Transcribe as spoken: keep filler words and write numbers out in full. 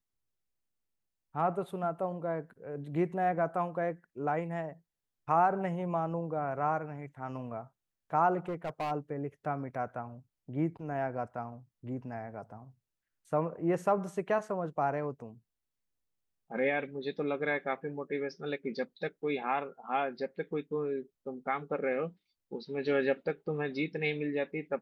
हाँ तो सुनाता हूँ उनका एक अ, गीत नया गाता हूँ का एक लाइन है। हार नहीं मानूंगा, रार नहीं ठानूंगा, काल के कपाल पे लिखता मिटाता हूँ, गीत नया गाता हूँ, गीत नया गाता हूँ। सम ये शब्द से क्या समझ पा रहे हो तुम? अरे यार, मुझे तो लग रहा है काफी मोटिवेशनल है कि जब तक कोई हार हार जब तक कोई, कोई तुम काम कर रहे हो उसमें जो है, जब तक तुम्हें जीत नहीं मिल जाती तब